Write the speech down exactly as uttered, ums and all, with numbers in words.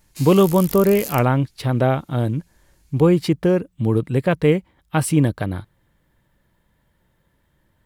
ᱵᱚᱞᱚᱵᱚᱱᱛᱚ ᱨᱮ ᱟᱲᱟᱝ ᱪᱷᱟᱸᱫᱟ ᱟᱱ ᱵᱚᱭᱪᱤᱛᱟᱹᱨ ᱢᱩᱲᱩᱫ ᱞᱮᱠᱟᱛᱮ ᱟᱹᱥᱤᱱ ᱟᱠᱟᱱᱟ ᱾